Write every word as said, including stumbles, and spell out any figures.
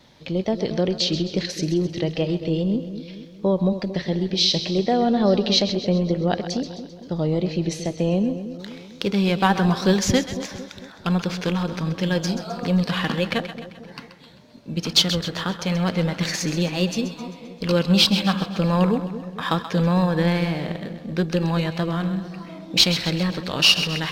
بالشكل ده تقدري تشيليه تغسليه وترجعيه تاني. هو ممكن تخليه بالشكل ده، وانا هوريكي شكل تاني دلوقتي تغيري فيه بالستان كده. هي بعد ما خلصت انا ضفت لها الدانتيله دي دي متحركه بتتشال وتتحط، يعني وقت ما تغسليه عادي. الورنيش احنا حطينا له حطيناه ده ضد الميه طبعا، مش هيخليها تتقشر ولا